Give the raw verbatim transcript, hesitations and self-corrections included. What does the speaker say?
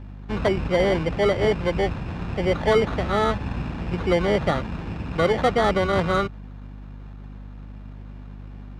צריך להישאר בכל עת ובית ובכל שעה בשלמות. ברך אתה אדוני